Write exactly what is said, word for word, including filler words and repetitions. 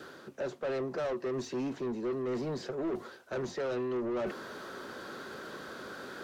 Esperem que el temps sigui fins i tot més insegur, amb cel ennuvolat.